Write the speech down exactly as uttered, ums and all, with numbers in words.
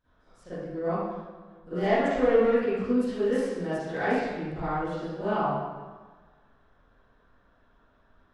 said the girl. "The laboratory work includes for this semester ice cream parlors as well."